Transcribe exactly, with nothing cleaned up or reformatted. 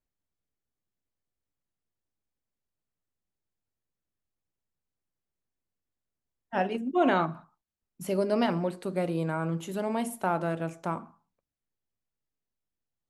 A Lisbona, secondo me, è molto carina, non ci sono mai stata in realtà.